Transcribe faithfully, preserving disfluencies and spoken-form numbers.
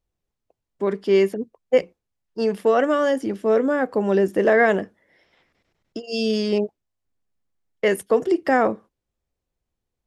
porque esa gente informa o desinforma como les dé la gana. Y es complicado.